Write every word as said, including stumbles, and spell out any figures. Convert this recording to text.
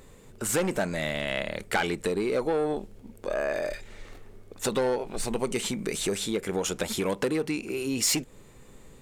δεν ήταν καλύτερη. Εγώ ε, θα, το, θα το πω και όχι, όχι ακριβώς ότι ήταν χειρότερη, ότι η City